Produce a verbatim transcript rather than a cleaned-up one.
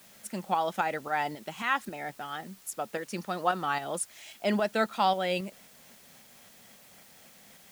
can qualify to run the half marathon. It's about thirteen point one miles, and what they're calling